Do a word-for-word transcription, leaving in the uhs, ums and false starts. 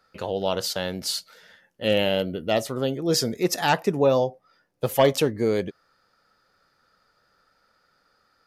make a whole lot of sense and that sort of thing. Listen, it's acted well. The fights are good.